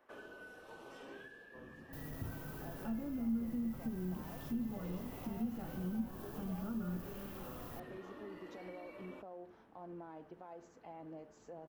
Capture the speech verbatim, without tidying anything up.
Other members include keyboardist Judy Gutman and drummer. Uh, basically the general info on my device and its uh,